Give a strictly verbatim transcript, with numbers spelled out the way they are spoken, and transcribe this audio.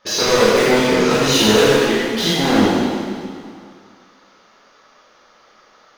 Selon la technique traditionnelle du kigurumi.